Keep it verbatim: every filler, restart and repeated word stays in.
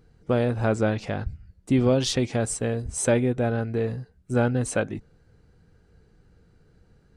باید حذر کرد. دیوار شکسته، سگ درنده، زن سلیط.